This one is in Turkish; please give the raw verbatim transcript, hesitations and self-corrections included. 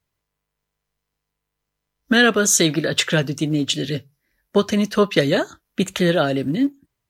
Merhaba sevgili Açık Radyo dinleyicileri. Botanitopya'ya, bitkiler aleminin